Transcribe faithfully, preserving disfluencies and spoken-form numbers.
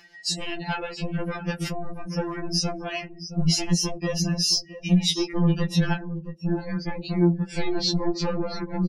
Stand how I can live on that form of form in some way. Citizen business. Can you speak a little bit to that? Because I can, the famous words are learning.